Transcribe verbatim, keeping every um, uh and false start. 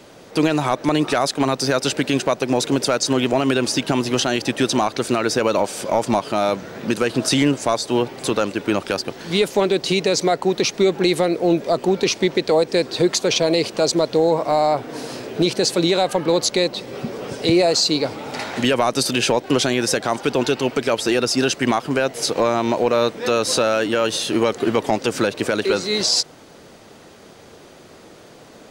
Hat man im Klasko, man hat das erste Spiel gegen Spartak Moskau mit zwei zu null gewonnen. Mit dem Sieg kann man sich wahrscheinlich die Tür zum Achtelfinale sehr weit auf, aufmachen. Mit welchen Zielen fährst du zu deinem Debüt nach Glasgow? Wir fahren dorthin, dass wir ein gutes Spiel abliefern, und ein gutes Spiel bedeutet höchstwahrscheinlich, dass man da äh, nicht als Verlierer vom Platz geht, eher als Sieger. Wie erwartest du die Schotten? Wahrscheinlich eine sehr kampfbetonte Truppe. Glaubst du eher, dass ihr das Spiel machen werdet ähm, oder dass äh, ihr euch über, über Konter vielleicht gefährlich werdet?